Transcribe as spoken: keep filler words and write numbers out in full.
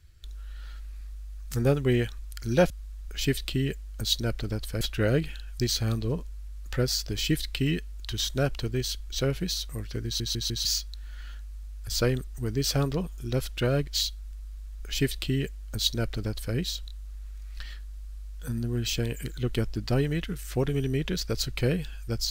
And then we left shift key and snap to that face, drag this handle, press the shift key to snap to this surface or to this, this, this, this. Same with this handle, left drag, shift key and snap to that face. And we'll look at the diameter, forty millimeters, that's okay. That's